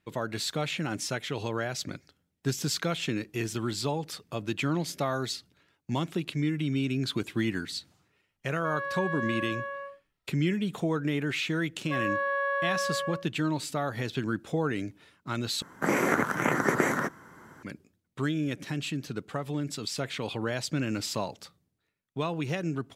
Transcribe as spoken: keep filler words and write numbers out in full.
of our discussion on sexual harassment. This discussion is the result of the Journal Star's monthly community meetings with readers. At our October meeting, Community Coordinator Sherry Cannon asked us what the Journal Star has been reporting on the bringing attention to the prevalence of sexual harassment and assault. Well, we hadn't reported